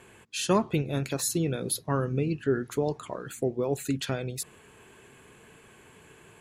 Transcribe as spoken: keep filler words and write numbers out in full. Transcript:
Shopping and casinos are a major drawcard for wealthy Chinese.